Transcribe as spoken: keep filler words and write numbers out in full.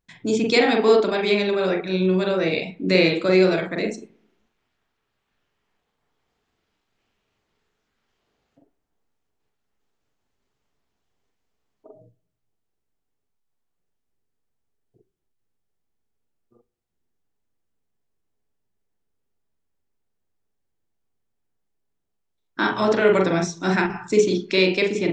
Ni siquiera me puedo tomar bien el número de- el número de, del código de referencia. Ah, otro reporte más. Ajá, sí, sí, qué, qué eficiente.